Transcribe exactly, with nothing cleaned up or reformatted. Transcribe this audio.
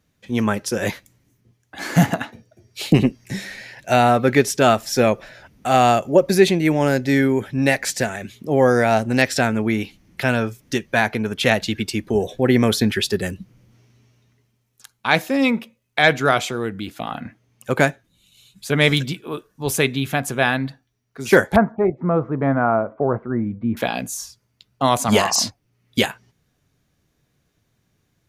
you might say. uh, but good stuff. So uh, what position do you want to do next time, or uh, the next time that we kind of dip back into the ChatGPT pool? What are you most interested in? I think edge rusher would be fun. Okay. So maybe de- we'll say defensive end. Because sure. Penn State's mostly been a four three defense, unless I'm yes. wrong. Yeah.